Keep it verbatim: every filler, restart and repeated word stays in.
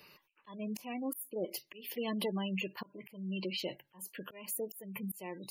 An internal split briefly undermined Republican leadership as progressives and conservatives